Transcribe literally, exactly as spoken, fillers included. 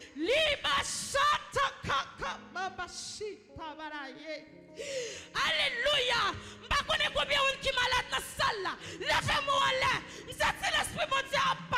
Alléluia. Je ne sais pas qui est malade dans la salle. Levez-moi là. Je sais l'esprit mon Dieu.